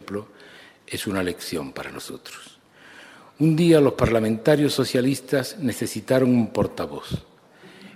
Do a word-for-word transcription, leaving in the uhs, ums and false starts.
es una lección para nosotros. Un día los parlamentarios socialistas necesitaron un portavoz.